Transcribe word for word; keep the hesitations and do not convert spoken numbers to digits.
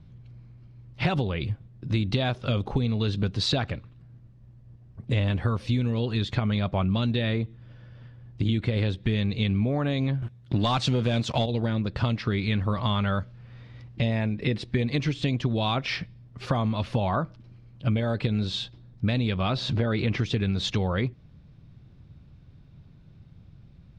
heavily the death of Queen Elizabeth the Second. And her funeral is coming up on Monday. The U K has been in mourning, lots of events all around the country in her honor, and it's been interesting to watch from afar. Americans, many of us, very interested in the story.